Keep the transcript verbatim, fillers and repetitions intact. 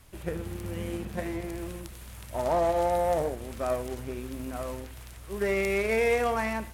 to repent, although he knows relent